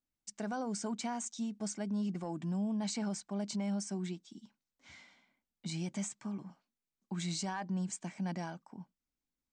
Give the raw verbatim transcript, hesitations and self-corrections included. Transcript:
trvalou součástí posledních dvou dnů našeho společného soužití. Žijete spolu. Už žádný vztah na dálku.